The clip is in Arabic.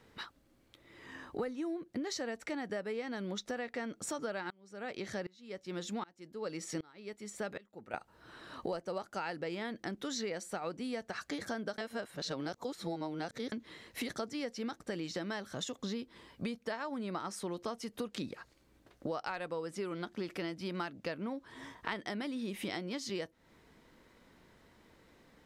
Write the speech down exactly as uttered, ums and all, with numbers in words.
واليوم نشرت كندا بيانا مشتركا صدر عن وزراء خارجية مجموعة الدول الصناعية السبع الكبرى، وتوقع البيان أن تجري السعودية تحقيقا دقيقا فشونقص ومونقيا في قضية مقتل جمال خاشقجي بالتعاون مع السلطات التركية. وأعرب وزير النقل الكندي مارك غارنو عن أمله في أن يجري